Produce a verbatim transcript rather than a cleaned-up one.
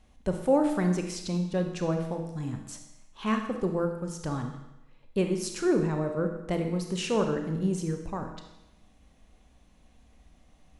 The four friends exchanged a joyful glance. Half of the work was done. It is true, however, that it was the shorter and easier part.